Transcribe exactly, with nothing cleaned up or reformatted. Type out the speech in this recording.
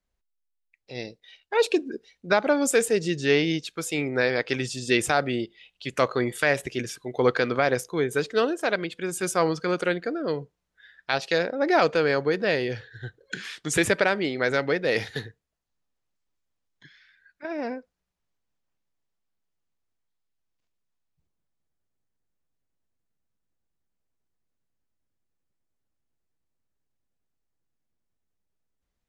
É. Eu acho que dá pra você ser D J, tipo assim, né? Aqueles D Js, sabe? Que tocam em festa, que eles ficam colocando várias coisas. Acho que não necessariamente precisa ser só música eletrônica, não. Acho que é legal também, é uma boa ideia. Não sei se é pra mim, mas é uma boa ideia. É.